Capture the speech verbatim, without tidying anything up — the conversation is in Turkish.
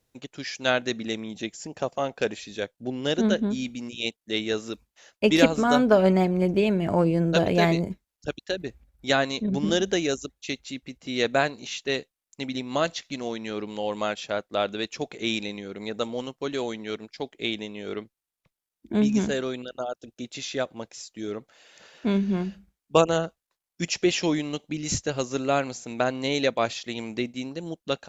hangi tuş nerede bilemeyeceksin, kafan karışacak. Bunları Hı da hı. iyi bir niyetle yazıp biraz da Ekipman da önemli değil mi oyunda? tabii tabii Yani tabii tabii yani Hı hı. bunları da yazıp ChatGPT'ye ben işte ne bileyim Munchkin oynuyorum normal şartlarda ve çok eğleniyorum ya da Monopoly oynuyorum çok eğleniyorum. Hı hı. Bilgisayar oyunlarına artık geçiş yapmak istiyorum. Hı hı. Bana üç beş oyunluk bir liste hazırlar mısın? Ben neyle başlayayım dediğinde mutlaka